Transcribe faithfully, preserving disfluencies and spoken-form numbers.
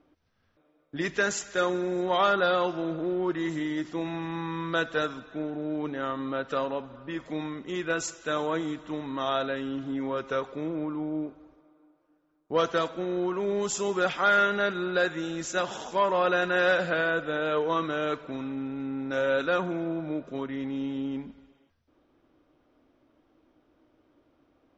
لتستووا على ظهوره ثم تذكروا نعمة ربكم إذا استويتم عليه وتقولوا وتقولوا سبحان الذي سخر لنا هذا وما كنا له مقرنين